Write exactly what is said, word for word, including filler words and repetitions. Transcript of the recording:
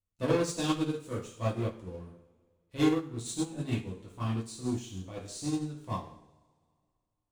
Though astounded at first by the uproar, Hayward was soon enabled to find its solution by the scene that followed.